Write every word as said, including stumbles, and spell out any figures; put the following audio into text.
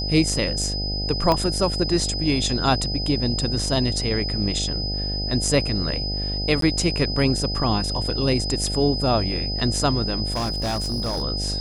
He says, the profits of the distribution are to be given to the Sanitary Commission, and secondly, every ticket brings a price of at least its full value, and some of them five thousand dollars.